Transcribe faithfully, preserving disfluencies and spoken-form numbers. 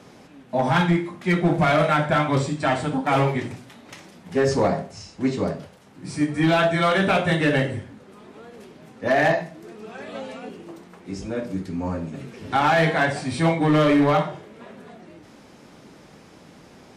Ohandi kekupa yona tango sicha soto kalongi. Guess what? Which one? Si dila dila leta tengenege. Eh? It's not good morning. Aye, kasi shongolo iwa.